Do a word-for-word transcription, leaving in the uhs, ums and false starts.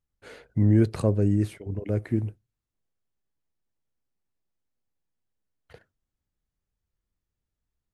mieux travailler sur nos lacunes.